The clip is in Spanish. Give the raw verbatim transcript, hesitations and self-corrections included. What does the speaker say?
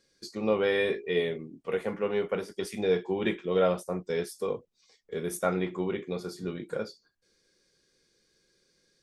Es que uno ve, eh, por ejemplo, a mí me parece que el cine de Kubrick logra bastante esto, eh, de Stanley Kubrick, no sé si lo ubicas.